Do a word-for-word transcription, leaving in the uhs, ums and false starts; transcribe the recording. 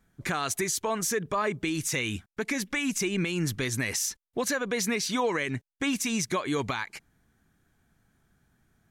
Cast is sponsored by B T, because B T means business. Whatever business you're in, B T's got your back.